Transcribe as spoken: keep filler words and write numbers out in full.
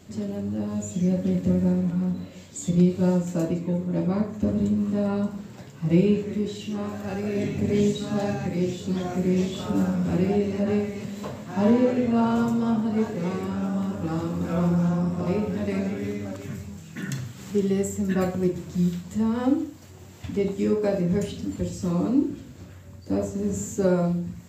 Jananda, Sri Advaita Gadadhara, Sri Vasadi Gaura Bhakta Vrinda, Hare Krishna, Hare Krishna, Krishna Krishna, Hare Hare, Hare Rama, Hare Rama, Rama Rama, Hare Hare. Wir lesen Bhagavad Gita, der Yoga der höchsten Person. Das ist äh,